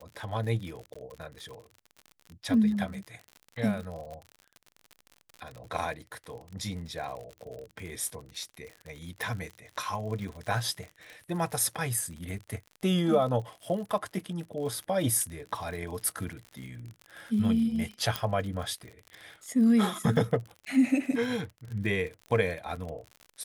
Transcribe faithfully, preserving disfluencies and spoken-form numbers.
玉ねぎをこうなんでしょうちゃんと炒めて、ではい。あのあのガーリックとジンジャーをこうペーストにして、ね、炒めて香りを出して、でまたスパイス入れてっていう、うん。あの本格的にこうスパイスでカレーを作るっていうのにめっええちゃハマりまして、すごいですね。でこれあの